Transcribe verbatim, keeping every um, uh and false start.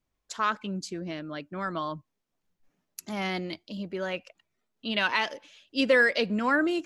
talking to him like normal. And he'd be like, you know, at, either ignore me